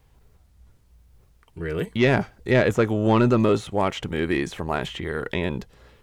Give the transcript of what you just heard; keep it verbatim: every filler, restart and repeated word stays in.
Really? Yeah, yeah. It's like one of the most watched movies from last year, and